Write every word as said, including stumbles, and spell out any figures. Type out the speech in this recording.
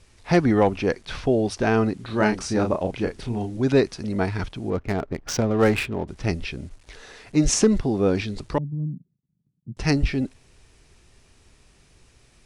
heavier object falls down, it drags the other object along with it, and you may have to work out the acceleration or the tension. In simple versions, the problem, the tension